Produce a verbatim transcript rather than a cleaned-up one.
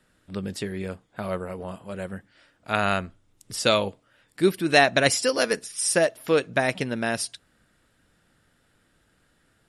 the material however I want, whatever. Um, so goofed with that, but I still haven't set foot back in the master